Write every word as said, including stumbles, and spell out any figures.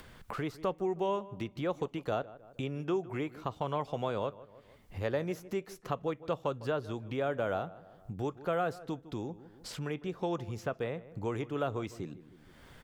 খ্ৰীষ্টপূৰ্ব দ্বিতীয় শতিকাত ইণ্ডো-গ্ৰীক শাসনৰ সময়ত হেলেনিষ্টিক স্থাপত্য সজ্জা যোগ দিয়াৰ দ্বাৰা বুটকাৰা স্তূপটো স্মৃতিসৌধ হিচাপে গঢ়ি তোলা হৈছিল।